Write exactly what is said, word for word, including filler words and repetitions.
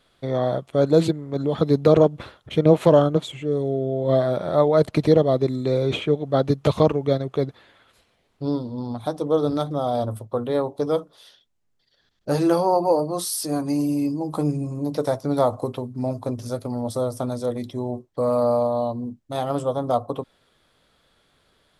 يعني فلازم الواحد يتدرب عشان يوفر على نفسه شو- اوقات كتيرة بعد الشغل بعد التخرج يعني وكده. امم حتى برضه ان احنا يعني في الكلية وكده، اللي هو بقى بص يعني ممكن ان انت تعتمد على الكتب، ممكن تذاكر من مصادر ثانية زي اليوتيوب. آه يعني انا مش بعتمد على الكتب